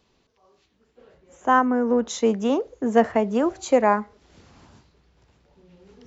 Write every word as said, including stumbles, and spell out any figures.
самый лучший день заходил вчера